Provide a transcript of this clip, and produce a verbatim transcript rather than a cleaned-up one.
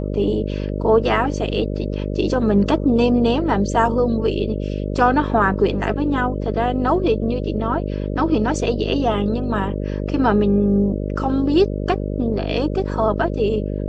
thì cô giáo sẽ chỉ, chỉ cho mình cách nêm nếm làm sao hương vị cho nó hòa quyện lại với nhau. Thật ra nấu thì như chị nói, nấu thì nó sẽ dễ dàng, nhưng mà khi mà mình không biết cách để kết hợp á thì